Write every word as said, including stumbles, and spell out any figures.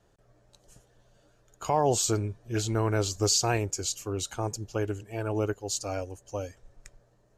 Carlsen is known as "The Scientist" for his contemplative and analytical style of play.